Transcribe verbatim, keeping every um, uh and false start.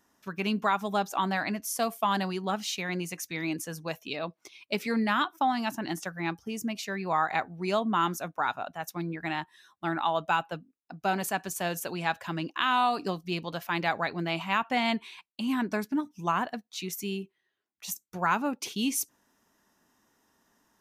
We're getting Bravo Loves on there, and it's so fun, and we love sharing these experiences with you. If you're not following us on Instagram, please make sure you are at Real Moms of Bravo. That's when you're going to learn all about the bonus episodes that we have coming out. You'll be able to find out right when they happen. And there's been a lot of juicy, just Bravo tea.